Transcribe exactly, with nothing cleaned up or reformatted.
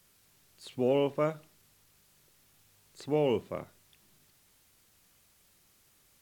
zwölfe, zwölfe.